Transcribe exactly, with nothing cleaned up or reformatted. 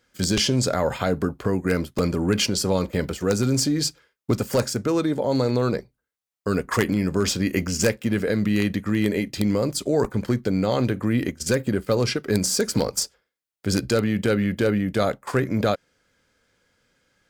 Physicians, our hybrid programs blend the richness of on-campus residencies with the flexibility of online learning. Earn a Creighton University Executive M B A degree in eighteen months or complete the non-degree Executive Fellowship in six months. Visit w w w dot creighton dot com.